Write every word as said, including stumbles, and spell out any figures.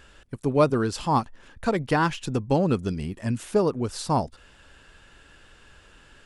If the weather is hot, cut a gash to the bone of the meat and fill it with salt.